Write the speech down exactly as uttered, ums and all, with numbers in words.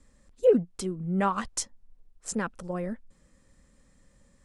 You do not, snapped the lawyer.